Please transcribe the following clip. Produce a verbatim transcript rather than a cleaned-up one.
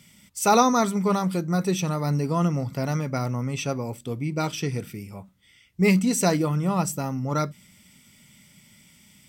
سلام عرض میکنم خدمت شنوندگان محترم برنامه شب آفتابی بخش حرفه‌ای ها. مهدی سیاحنیا هستم، مربی